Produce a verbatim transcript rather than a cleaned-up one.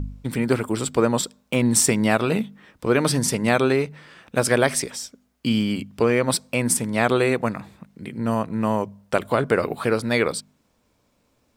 infinitos recursos, podemos enseñarle, podríamos enseñarle las galaxias y podríamos enseñarle, bueno, no, no tal cual, pero agujeros negros.